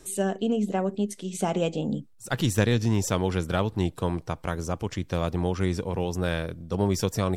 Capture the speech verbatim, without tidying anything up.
z iných zdravotníckych zariadení. Z akých zariadení sa môže zdravotníkom tá prax započítavať? Môže ísť o rôzne domovy sociálnych